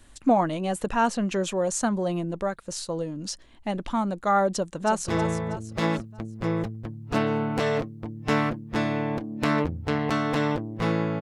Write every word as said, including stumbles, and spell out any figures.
morning, as the passengers were assembling in the breakfast saloons, and upon the guards of the vessel.